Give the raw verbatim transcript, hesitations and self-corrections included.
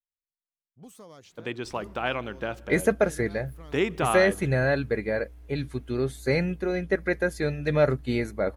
They just like died on their deathbed. Esta parcela They está died destinada a albergar el futuro centro de interpretación de marroquíes bajo